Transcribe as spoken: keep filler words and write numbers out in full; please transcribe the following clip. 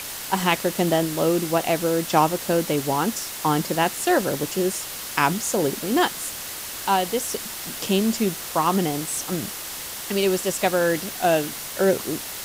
a hacker can then load whatever Java code they want onto that server, which is absolutely nuts. Uh, this came to prominence. Um, I mean, it was discovered uh, early,